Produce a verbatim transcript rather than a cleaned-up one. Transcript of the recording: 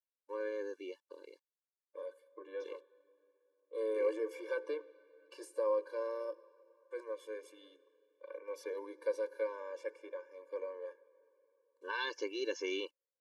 nueve días todavía. Ah, qué curioso. Sí. Eh, oye, fíjate que estaba acá, pues no sé si, no sé, ubicas acá a Shakira en Colombia. Ah, Shakira, sí.